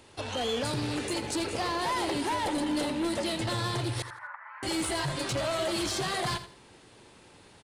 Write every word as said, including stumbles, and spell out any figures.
बलम पिचकारी तूने मुझे मारी, कोई इशारा